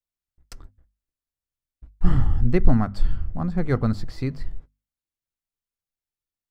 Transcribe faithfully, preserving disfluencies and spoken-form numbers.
Diplomat. Wonder how you're gonna succeed.